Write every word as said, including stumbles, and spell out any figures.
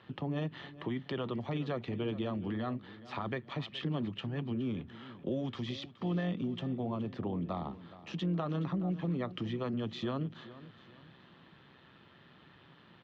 통해 도입되려던 화이자 개별 계약 물량 사백팔십칠만 육천 회분이 오후 두 시 십 분에 인천공항에 들어온다. 추진단은 항공편이 약 두 시간여 지연